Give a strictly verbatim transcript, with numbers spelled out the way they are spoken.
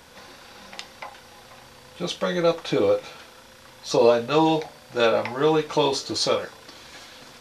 Just bring it up to it so I know that I'm really close to center.